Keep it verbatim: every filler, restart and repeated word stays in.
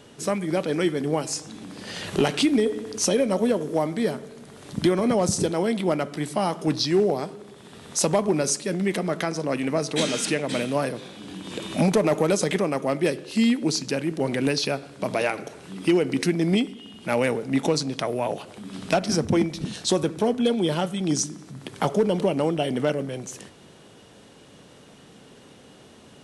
Something that I know even worse. Lakini sasa ile nakuja kukuambia ndio naona wasichana wengi wana prefer kujiua, sababu nasikia mimi kama counselor wa university huwa nasikia maneno hayo. Mtu anakueleza kitu anakuambia hii usijaribu ongelesha baba yangu. Iwe between me na wewe because nitauawa. That is the point. So the problem we are having is hakuna mtu anaunda environment